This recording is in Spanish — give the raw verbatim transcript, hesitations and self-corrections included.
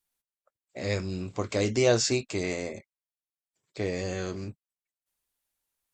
Em, porque hay días sí que, que em,